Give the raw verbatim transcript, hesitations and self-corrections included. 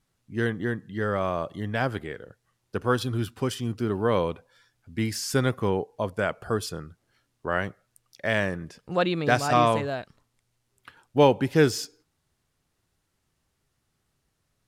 your your your uh your navigator, the person who's pushing you through the road, be cynical of that person, right? And what do you mean? Why how, do you say that? Well, because